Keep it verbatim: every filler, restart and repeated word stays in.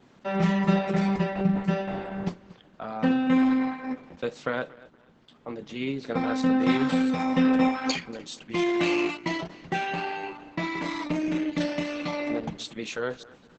Uh, fifth fret on the G is going to match the B, and then just to be, and then just to be sure.